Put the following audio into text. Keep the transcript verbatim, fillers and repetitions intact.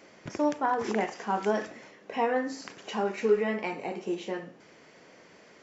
So far we have covered parents, child children and education.